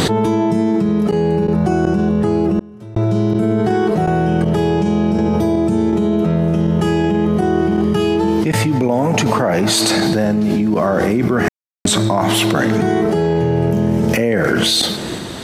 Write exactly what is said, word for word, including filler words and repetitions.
If you belong to Christ, then you are Abraham's offspring, heirs